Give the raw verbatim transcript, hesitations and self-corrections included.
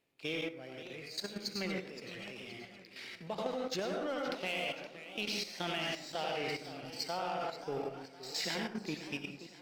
के वाइब्रेशंस मिलते रहे हैं। बहुत जरूरत है इस समय सारे संसार को शांति की